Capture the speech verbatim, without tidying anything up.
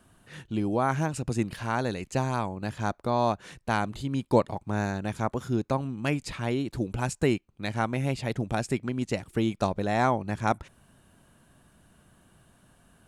หรือว่าห้างสรรพสินค้าหลายๆเจ้านะครับก็ตามที่มีกฎออกมานะครับก็คือต้องไม่ใช้ถุงพลาสติกนะครับไม่ให้ใช้ถุงพลาสติกไม่มีแจกฟรีต่อไปแล้วนะครับ